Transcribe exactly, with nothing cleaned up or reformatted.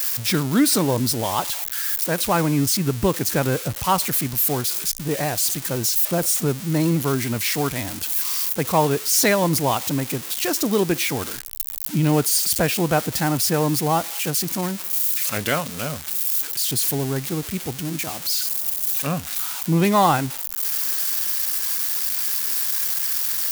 Jerusalem's lot. So that's why when you see the book, it's got an apostrophe before the S, because that's the main version of shorthand. They called it Salem's Lot to make it just a little bit shorter. You know what's special about the town of Salem's Lot, Jesse Thorne? I don't know. It's just full of regular people doing jobs. Oh. Moving on.